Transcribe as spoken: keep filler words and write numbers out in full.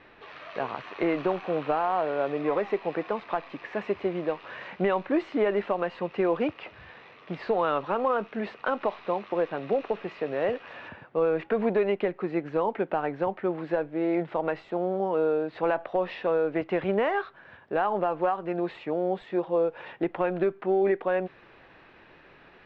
la race. Et donc on va euh, améliorer ses compétences pratiques, ça c'est évident. Mais en plus, il y a des formations théoriques qui sont un, vraiment un plus important pour être un bon professionnel. Euh, je peux vous donner quelques exemples. Par exemple, vous avez une formation euh, sur l'approche euh, vétérinaire. Là, on va avoir des notions sur euh, les problèmes de peau, les problèmes